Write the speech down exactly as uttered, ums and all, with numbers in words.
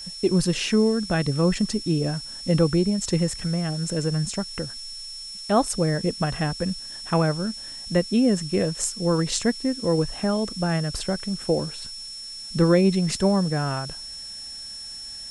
It was assured by devotion to Ea and obedience to his commands as an instructor. Elsewhere it might happen, however, that Ea's gifts were restricted or withheld by an obstructing force, the raging storm god,